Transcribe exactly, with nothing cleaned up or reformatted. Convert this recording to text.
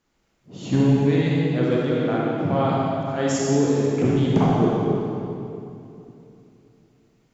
Hume Avenue Nan Hua High School and Cluny Park Road